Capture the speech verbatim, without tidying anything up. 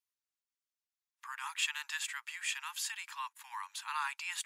Production and distribution of City Club forums, an idea